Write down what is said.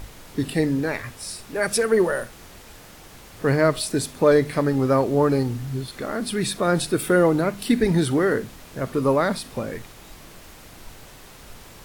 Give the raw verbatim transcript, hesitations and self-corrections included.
became gnats. Gnats everywhere. Perhaps this plague coming without warning is God's response to Pharaoh not keeping his word after the last plague.